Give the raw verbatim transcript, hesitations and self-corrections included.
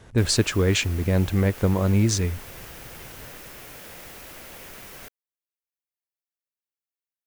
Their situation began to make them uneasy.